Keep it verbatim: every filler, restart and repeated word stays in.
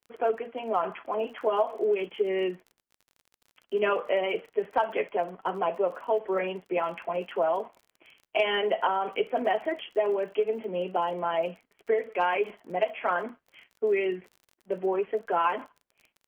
focusing on twenty twelve, which is, you know, it's the subject of, of my book, Hope Reigns Beyond twenty twelve. And um, it's a message that was given to me by my spirit guide, Metatron, who is the voice of God.